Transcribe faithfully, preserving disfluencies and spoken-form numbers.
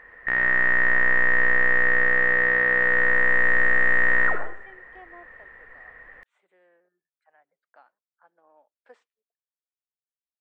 あのプス